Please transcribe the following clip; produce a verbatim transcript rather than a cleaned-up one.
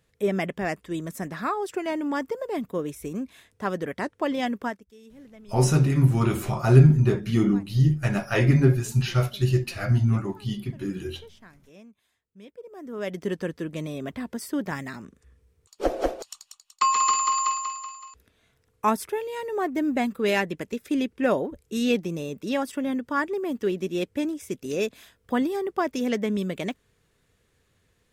එය මැඩ පැවැත්වීම සඳහා ඕස්ට්‍රේලියානු මධ්‍යම බැංකුව විසින් තවදුරටත් පොලි අනුපාතිකයේ ඉහළ දැමීම. Außerdem wurde vor allem in der Biologie eine eigene wissenschaftliche Terminologie gebildet. මේ පිළිබඳව වැඩිදුර තොරතුරු ගැනීමට අප සූදානම්. ඔස්ට්‍රේලියානු මධ්‍යම බැංකුවේ අධිපති ෆිලිප් ලෝව් ඊයේ දිනේදී ඔස්ට්‍රේලියානු පාර්ලිමේන්තුව ඉදිරියේ පෙනී සිටියේ පොලි අනුපාත ඉහළ දැමීම ගැන